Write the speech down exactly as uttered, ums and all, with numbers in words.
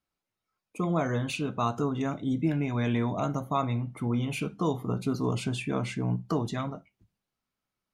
中外人士把豆浆一并列为刘安的发明，主因是豆腐的制作是需要使用豆浆的。